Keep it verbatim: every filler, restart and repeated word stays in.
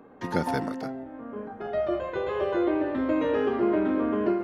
θέματα.